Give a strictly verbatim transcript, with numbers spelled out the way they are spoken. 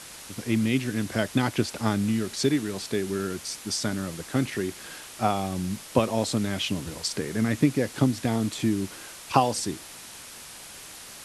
a major impact, not just on New York City real estate, where it's the center of the country, um, but also national real estate. And I think that comes down to policy.